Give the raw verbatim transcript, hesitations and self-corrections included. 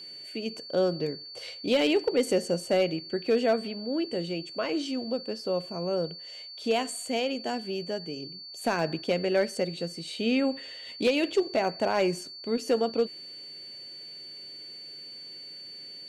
Feet Under. E aí eu comecei essa série porque eu já vi muita gente, mais de uma pessoa falando que é a série da vida dele, sabe? Que é a melhor série que já assistiu. E aí eu tinha um pé atrás por ser uma produção